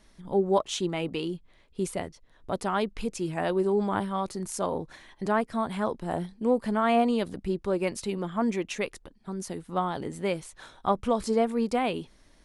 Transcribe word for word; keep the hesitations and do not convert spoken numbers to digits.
or what she may be," he said, "but I pity her with all my heart and soul, and I can't help her, nor can I any of the people against whom a hundred tricks, but none so vile as this, are plotted every day.